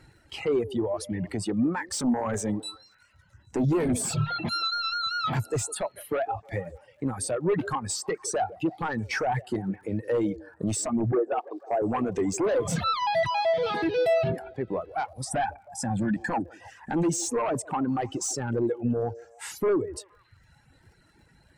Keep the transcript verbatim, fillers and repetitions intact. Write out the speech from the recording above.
key, if you ask me, because you're maximising the use of this top fret up here. You know, so it really kind of sticks out. If you're playing a track in, in E and you suddenly whiz up and play one of these leads, you know, people are like, wow, what's that? That sounds really cool. And these slides kind of make it sound a little more fluid.